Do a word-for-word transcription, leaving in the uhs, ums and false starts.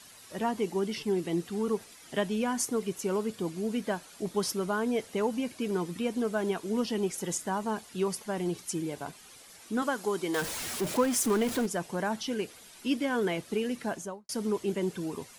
rade godišnju inventuru radi jasnog i cjelovitog uvida u poslovanje te objektivnog vrijednovanja uloženih sredstava i ostvarenih ciljeva. Nova godina u kojoj smo netom zakoračili idealna je prilika za osobnu inventuru.